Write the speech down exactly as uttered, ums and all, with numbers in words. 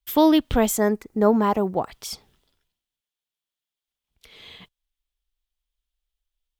fully present no matter what.